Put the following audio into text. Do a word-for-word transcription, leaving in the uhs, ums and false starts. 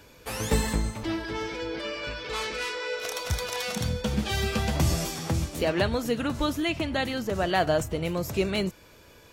Si hablamos de grupos legendarios de baladas, tenemos que mencionar